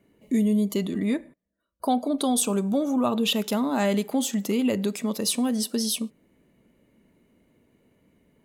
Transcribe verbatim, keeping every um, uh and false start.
une unité de lieu, qu'en comptant sur le bon vouloir de chacun à aller consulter la documentation à disposition.